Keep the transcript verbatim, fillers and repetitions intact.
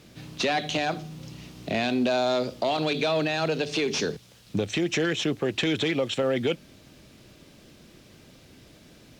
Jack Kemp, and uh, on we go now to the future. The future, Super Tuesday, looks very good.